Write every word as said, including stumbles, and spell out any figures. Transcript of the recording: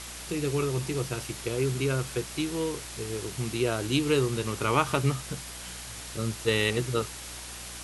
estoy de acuerdo contigo, o sea, si que hay un día festivo, eh, un día libre donde no trabajas, ¿no? Entonces, eso,